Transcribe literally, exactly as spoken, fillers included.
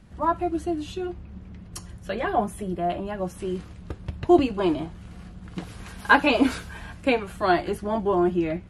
Rock, paper, scissors, shoe. So y'all gonna see that, and y'all gonna see who be winning. I can't, can't even front. It's one boy on here.